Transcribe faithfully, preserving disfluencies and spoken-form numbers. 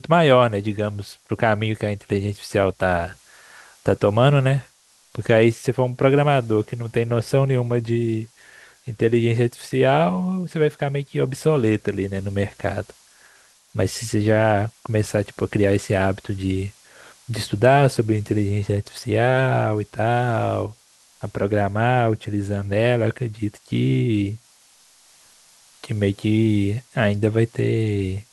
maior, né, digamos, pro caminho que a inteligência artificial tá, tá tomando, né? Porque aí se você for um programador que não tem noção nenhuma de inteligência artificial, você vai ficar meio que obsoleto ali, né, no mercado. Mas se você já começar, tipo, a criar esse hábito de, de estudar sobre inteligência artificial e tal, a programar utilizando ela, eu acredito que, que meio que ainda vai ter